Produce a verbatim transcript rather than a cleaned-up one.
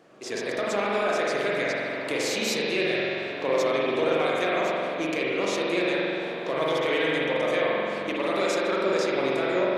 Estamos hablando de las exigencias que sí se tienen con los agricultores valencianos y que no se tienen con otros que vienen de importación. Y por tanto, ese trato desigualitario